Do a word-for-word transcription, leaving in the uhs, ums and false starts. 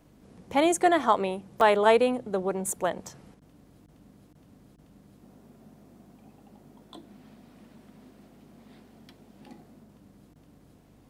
Penny's going to help me by lighting the wooden splint.